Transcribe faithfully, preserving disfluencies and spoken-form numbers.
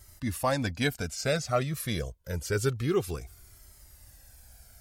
You find the gift that says how you feel and says it beautifully.